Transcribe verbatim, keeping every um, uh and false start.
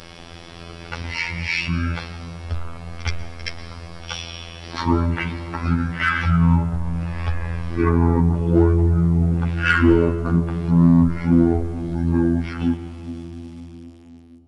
see transit page here, and when you check if there's a